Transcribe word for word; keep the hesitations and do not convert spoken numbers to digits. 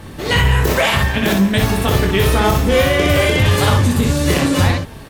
Let it rip! And then make the sucker disappear.